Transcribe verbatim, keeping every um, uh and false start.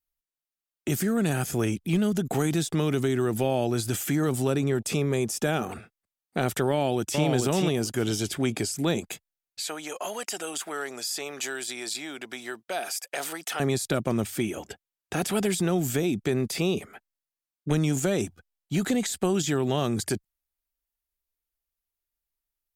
If you're an athlete, you know the greatest motivator of all is the fear of letting your teammates down. After all, a team oh, is a only team. as good as its weakest link. So you owe it to those wearing the same jersey as you to be your best every time you step on the field. That's why there's no vape in team. When you vape, you can expose your lungs to